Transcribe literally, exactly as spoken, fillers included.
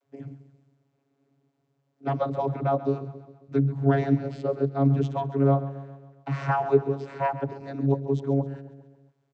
And I'm not talking about the, the grandness of it. I'm just talking about how it was happening and what was going on.